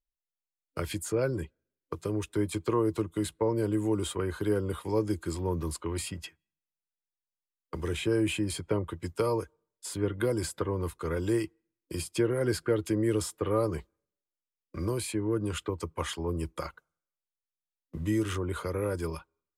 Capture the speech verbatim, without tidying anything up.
Официальной, потому что эти трое только исполняли волю своих реальных владык из лондонского Сити. Обращающиеся там капиталы свергали с тронов королей и стирали с карты мира страны. Но сегодня что-то пошло не так. Биржу лихорадило.